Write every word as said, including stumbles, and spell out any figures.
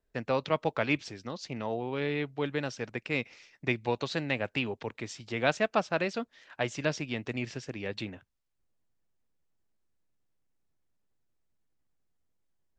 presenta otro apocalipsis, ¿no? Si no eh, vuelven a ser de que de votos en negativo, porque si llegase a pasar eso, ahí sí la siguiente en irse sería Gina.